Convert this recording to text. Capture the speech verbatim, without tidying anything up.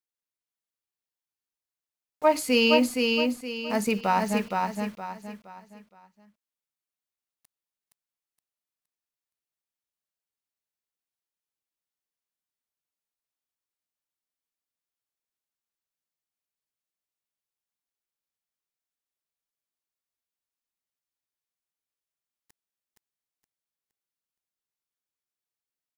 Pues sí, sí, sí, así pasa, así pasa, así pasa, así pasa, así pasa.